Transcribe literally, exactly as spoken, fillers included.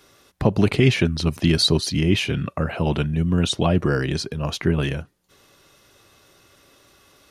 Publications of the association are held in numerous libraries in Australia.